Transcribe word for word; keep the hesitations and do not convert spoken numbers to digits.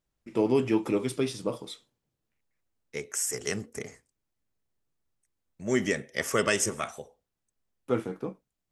Todo yo creo que es Países Bajos. Excelente. Muy bien, eh, fue Países Bajos. Perfecto.